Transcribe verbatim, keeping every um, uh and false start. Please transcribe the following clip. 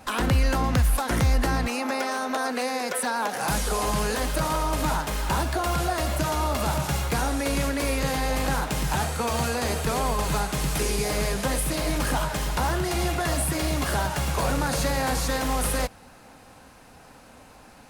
אני לא מפחד, אני מהמנצח. הכל לטובה, הכל לטובה, גם אם נראה רע, הכל לטובה. תהיה בשמחה, אני בשמחה, כל מה שהשם עושה